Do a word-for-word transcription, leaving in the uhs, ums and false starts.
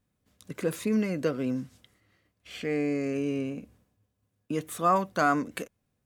זה קלפים נהדרים, שיצרה אותם,